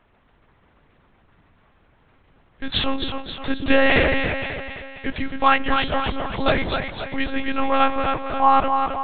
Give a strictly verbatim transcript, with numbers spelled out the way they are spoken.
So, so today, if you find yourself in a place where you think, you know what, I want